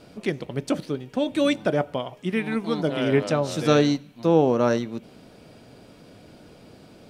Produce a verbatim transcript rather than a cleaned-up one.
件とかめっちゃ普通に東京行ったらやっぱ入れれる分だけ入れちゃうんで、取材とライブ